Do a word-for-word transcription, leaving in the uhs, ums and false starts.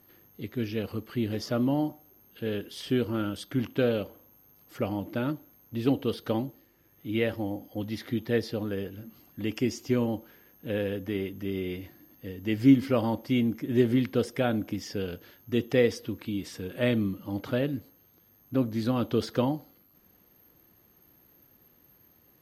et que j'ai repris récemment euh, sur un sculpteur florentin, disons toscan. Hier, on, on discutait sur les, les questions euh, des, des, des villes florentines, des villes toscanes qui se détestent ou qui se aiment entre elles. Donc, disons un toscan.